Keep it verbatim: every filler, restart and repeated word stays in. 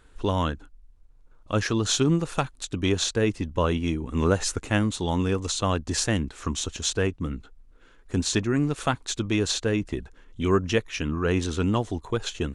Flyde. I shall assume the facts to be as stated by you unless the counsel on the other side dissent from such a statement. Considering the facts to be as stated, your objection raises a novel question.